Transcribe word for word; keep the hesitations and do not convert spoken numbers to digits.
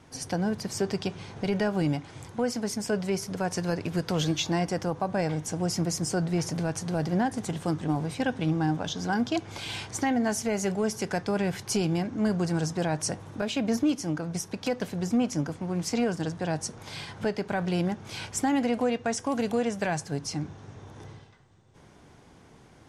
становятся все-таки рядовыми. восемь восемьсот двести двадцать два, и вы тоже начинаете этого побаиваться. восемь восемьсот двести двадцать два двенадцать, телефон прямого эфира, принимаем ваши звонки. С нами на связи гости, которые в теме. Мы будем разбираться вообще без митингов, без пикетов и без митингов. Мы будем серьезно разбираться в этой проблеме. С нами Григорий Пасько. Григорий, здравствуйте.